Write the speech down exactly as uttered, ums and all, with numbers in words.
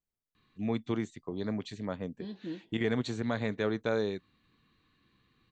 muy turístico, viene muchísima gente. Ujú. Y viene muchísima gente ahorita